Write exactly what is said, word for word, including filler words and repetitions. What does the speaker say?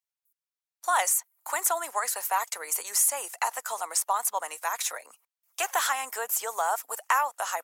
Plus, Quince only works with factories that use safe, ethical, and responsible manufacturing. Get the high-end goods you'll love without the high